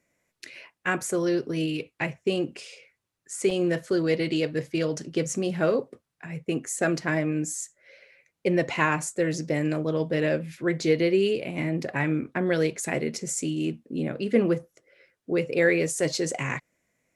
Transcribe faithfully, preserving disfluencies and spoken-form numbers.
Absolutely. I think seeing the fluidity of the field gives me hope. I think sometimes in the past there's been a little bit of rigidity, and I'm I'm really excited to see, you know, even with with areas such as A C T